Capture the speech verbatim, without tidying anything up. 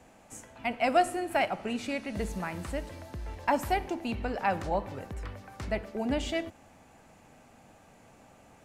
And ever since I appreciated this mindset, I've said to people I work with that ownership